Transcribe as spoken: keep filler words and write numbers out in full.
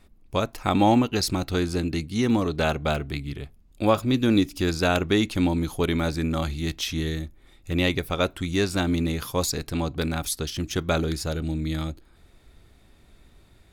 باید تمام قسمت‌های زندگی ما رو در بر بگیره. اون وقت میدونید که ضربه‌ای که ما میخوریم از این ناحیه چیه؟ یعنی اگه فقط تو یه زمینه خاص اعتماد به نفس داشتیم چه بلایی سرمون میاد؟